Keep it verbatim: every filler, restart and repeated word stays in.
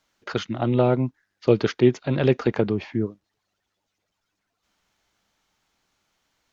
elektrischen Anlagen sollte stets ein Elektriker durchführen.